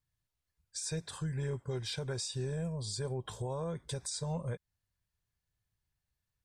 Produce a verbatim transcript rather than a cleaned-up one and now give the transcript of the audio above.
sept rue Léopold Chabassière, zéro trois, quatre cents à